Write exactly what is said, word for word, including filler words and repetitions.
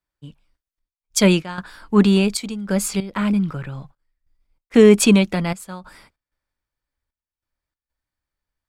저희가 우리의 줄인 것을 아는 거로 그 진을 떠나서